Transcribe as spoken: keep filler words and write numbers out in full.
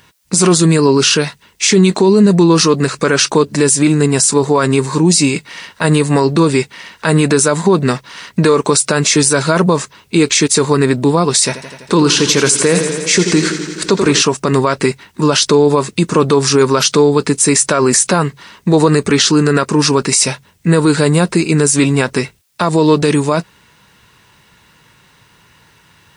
Зрозуміло лише, що ніколи не було жодних перешкод для звільнення свого ані в Грузії, ані в Молдові, ані де завгодно, де Оркостан щось загарбав, і якщо цього не відбувалося, то лише через те, що тих, хто прийшов панувати, влаштовував і продовжує влаштовувати цей сталий стан, бо вони прийшли не напружуватися, не виганяти і не звільняти, а володарювати.